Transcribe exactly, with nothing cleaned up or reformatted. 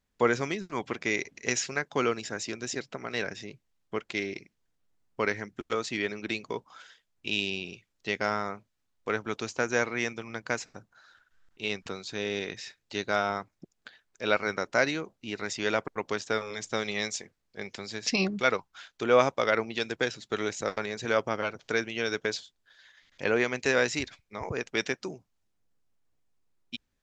Por eso mismo, porque es una colonización de cierta manera, ¿sí? Porque, por ejemplo, si viene un gringo y llega, por ejemplo, tú estás de arriendo en una casa y entonces llega el arrendatario y recibe la propuesta de un estadounidense. Entonces, Sí, claro, tú le vas a pagar un millón de pesos, pero el estadounidense le va a pagar tres millones de pesos. Él obviamente va a decir, no, ve- vete tú.